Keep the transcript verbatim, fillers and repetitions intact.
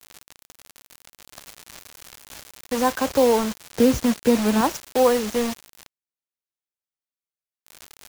Закатун. Песня в первый раз в поезде.